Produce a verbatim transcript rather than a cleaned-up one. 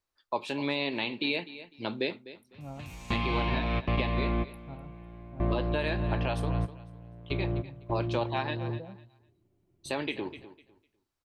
Option में ninety है, नब्बे, हाँ, नाइन्टी वन है, इक्यानवे, हाँ, बहत्तर है, अठारह सौ, ठीक है, और चौथा है सेवेंटी टू।